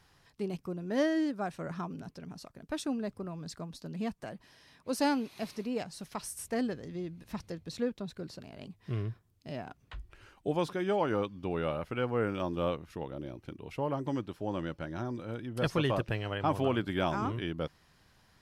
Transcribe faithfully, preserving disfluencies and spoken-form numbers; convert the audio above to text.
din ekonomi, varför du har hamnat i de här sakerna. Personliga ekonomiska omständigheter. Och sen efter det så fastställer vi, vi fattar ett beslut om skuldsanering. Mm. Eh. Och vad ska jag då göra? För det var ju den andra frågan egentligen då. Charles, han kommer inte få några mer pengar. Han, i jag får lite fall, pengar varje månad. Han får lite grann ja. i bättre.